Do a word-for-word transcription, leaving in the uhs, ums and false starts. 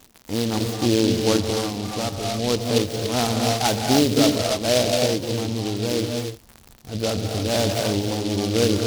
And I'm still working on dropping more tapes around. I did drop a collab tape with my nigga Ray. I dropped a collab tape with my nigga Ray.